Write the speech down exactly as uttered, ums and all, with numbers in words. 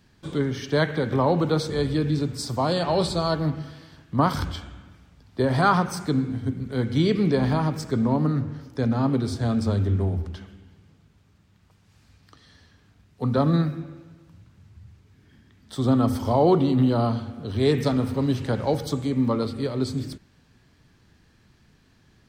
Bestärkt der Glaube, dass er hier diese zwei Aussagen macht. Der Herr hat es gegeben, der Herr hat es genommen, der Name des Herrn sei gelobt. Und dann zu seiner Frau, die ihm ja rät, seine Frömmigkeit aufzugeben, weil das eh alles nichts